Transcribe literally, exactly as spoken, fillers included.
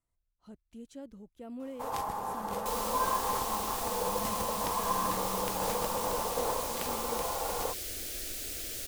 हत्येच्या धोक्यामुळे